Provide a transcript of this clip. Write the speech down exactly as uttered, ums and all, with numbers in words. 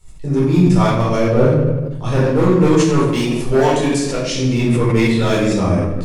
In the meantime, however, I had no notion of being thwarted touching the information I desired.